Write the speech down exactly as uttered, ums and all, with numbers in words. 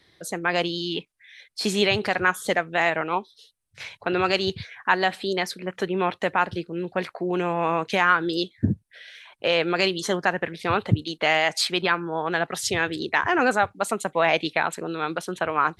se magari ci si reincarnasse davvero, no? Quando magari alla fine sul letto di morte parli con qualcuno che ami e magari vi salutate per l'ultima volta e vi dite ci vediamo nella prossima vita. È una cosa abbastanza poetica, secondo me, abbastanza romantica.